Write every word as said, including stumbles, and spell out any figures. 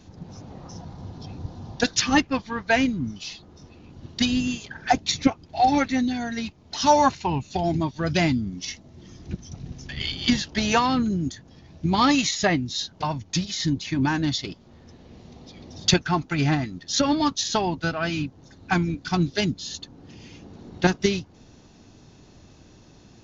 the type of revenge, the extraordinarily powerful form of revenge, is beyond my sense of decent humanity to comprehend. So much so that I am convinced that the